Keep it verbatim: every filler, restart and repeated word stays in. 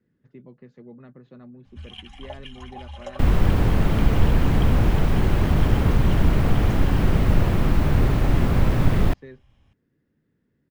tipo que se vuelve una persona muy superficial, muy de la farándula.